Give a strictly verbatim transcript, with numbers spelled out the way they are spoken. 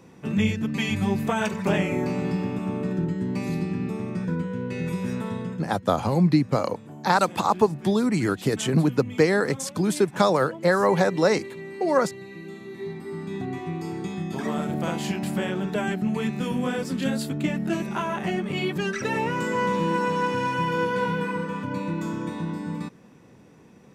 Beneath the Beagle fighter planes. At the Home Depot, add a pop of blue to your kitchen with the Behr exclusive color Arrowhead Lake. Or a... But what if I should fail in diving with the whales and just forget that I am even there?